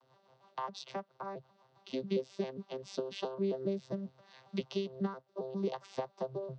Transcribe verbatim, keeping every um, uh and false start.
Abstract art, cubism, and social realism became not only acceptable